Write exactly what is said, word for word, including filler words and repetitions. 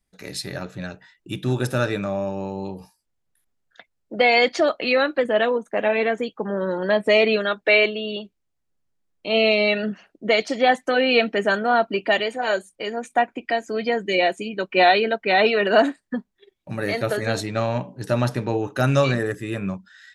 que sí, al final. ¿Y tú qué estás haciendo? De hecho, iba a empezar a buscar a ver así como una serie, una peli. Em, de hecho, ya estoy empezando a aplicar esas, esas tácticas suyas de así, lo que hay es lo que hay, ¿verdad? Hombre, es que al final, Entonces, si no, estás más tiempo buscando que sí, decidiendo.